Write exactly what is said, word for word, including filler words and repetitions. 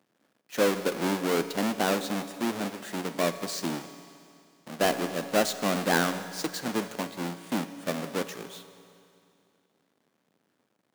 showed that we were ten thousand three hundred feet above the sea, and that we had thus gone down six hundred twenty feet from the butchers.